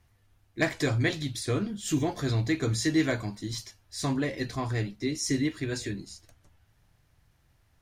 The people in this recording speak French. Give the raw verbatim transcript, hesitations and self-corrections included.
L'acteur Mel Gibson, souvent présenté comme cédé-vacantiste, semblait être en réalité cédé-privationniste.